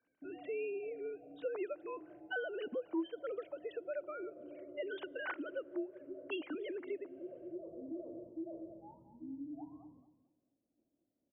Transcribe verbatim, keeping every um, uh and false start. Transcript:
Στον ύπαρχο, αλλά με αποθούσα το να προσπαθήσω παραπάνω, ενώ σε πράγματα που είχα μια μικρή